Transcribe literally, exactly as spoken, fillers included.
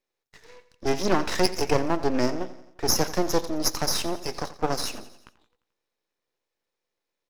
Les villes en créent également de même que certaines administrations et corporations.